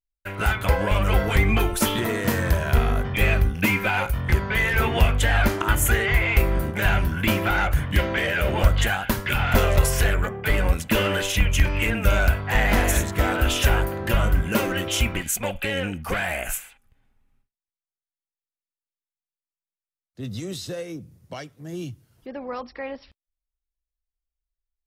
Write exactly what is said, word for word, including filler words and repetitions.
like a runaway moose. Yeah, that Levi, you better watch out. I say, that Levi, you better watch out. Cause the cerebellum's gonna shoot you in the ass. She's got a shotgun loaded, she been smoking grass. Did you say bite me? You're the world's greatest